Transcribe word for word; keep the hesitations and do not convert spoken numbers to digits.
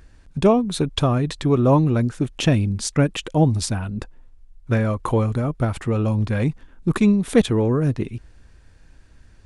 The dogs are tied to a long length of chain stretched on the sand. They are coiled up after a long day, looking fitter already.